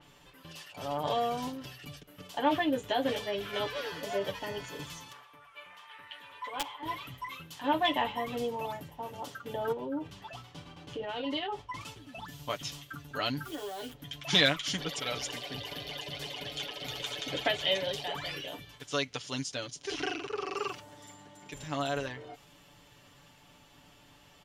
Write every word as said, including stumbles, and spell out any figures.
Oh, I don't think this does anything. Nope, these are defenses. Do I have? I don't think I have any more power up. No. Do you know what I'm gonna do? What? Run? I'm gonna run. Yeah, that's what I was thinking. You press A really fast. There we go. It's like the Flintstones. Get the hell out of there.